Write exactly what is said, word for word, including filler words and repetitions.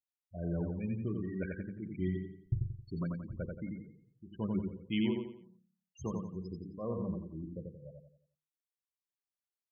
al aumento de la gente que se manifiesta aquí, que son los activos, son los ocupados no activistas.